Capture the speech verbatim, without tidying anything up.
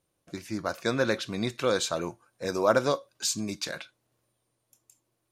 Participación del exministro de Salud, Eduardo Schnitzler.